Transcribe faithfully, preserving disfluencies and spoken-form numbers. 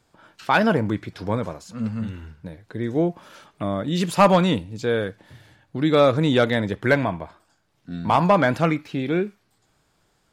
파이널 엠브이피 두 번을 받았습니다. 음. 네, 그리고 어, 이십사 번이 이제 우리가 흔히 이야기하는 이제 블랙 맘바, 음. 맘바 멘탈리티를